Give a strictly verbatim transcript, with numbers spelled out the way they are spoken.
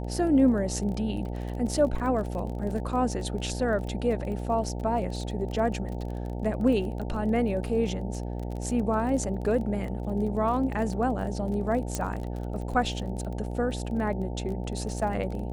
So numerous indeed, and so powerful are the causes which serve to give a false bias to the judgment, that we, upon many occasions, see wise and good men on the wrong as well as on the right side of questions of the first magnitude to society.